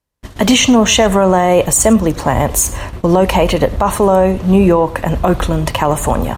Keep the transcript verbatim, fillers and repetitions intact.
Additional Chevrolet assembly plants were located at Buffalo, New York, and Oakland, California.